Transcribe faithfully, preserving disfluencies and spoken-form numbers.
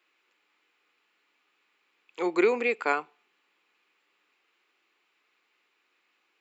угрюм река